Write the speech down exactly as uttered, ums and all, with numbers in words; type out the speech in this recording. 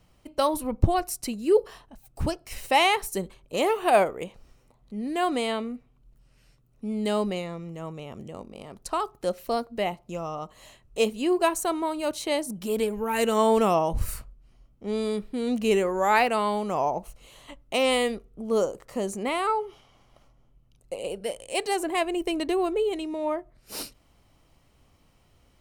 those reports to you quick, fast, and in a hurry. No, ma'am. No, ma'am. No, ma'am. No, ma'am. Talk the fuck back, y'all. If you got something on your chest, get it right on off. Mm-hmm. Get it right on off. And look, because now it, it doesn't have anything to do with me anymore.